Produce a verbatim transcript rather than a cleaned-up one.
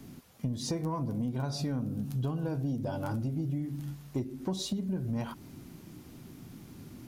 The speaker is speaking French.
Une seconde migration dans la vie d'un individu est possible mais rare.